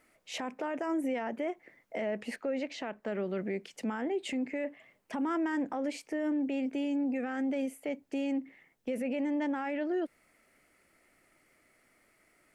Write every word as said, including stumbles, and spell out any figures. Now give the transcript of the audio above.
Şartlardan ziyade e, psikolojik şartlar olur büyük ihtimalle. Çünkü tamamen alıştığın, bildiğin, güvende hissettiğin gezegeninden ayrılıyorsun.